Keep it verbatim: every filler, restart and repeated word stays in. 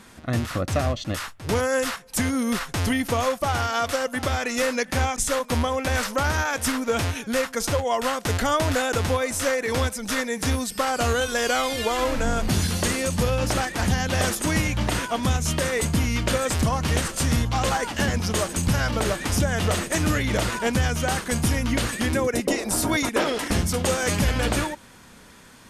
Ein kurzer Ausschnitt. One, two, three, four, five. Everybody in the car, so come on, let's ride to the liquor store around the corner. The boys say they want some gin and juice, but I really don't wanna be a buzz like I had last week. I must stay deep, cause talk is cheap. I like Angela, Pamela, Sandra, and Rita. And as I continue, you know they're getting sweeter. So what can I do?